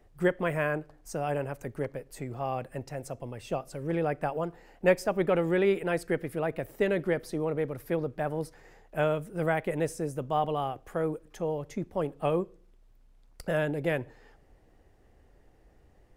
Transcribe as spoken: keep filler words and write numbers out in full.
grip my hand so I don't have to grip it too hard and tense up on my shot. So I really like that one. Next up, we've got a really nice grip, if you like, a thinner grip, so you want to be able to feel the bevels of the racket, and this is the Babolat Pro Tour two point oh. And again,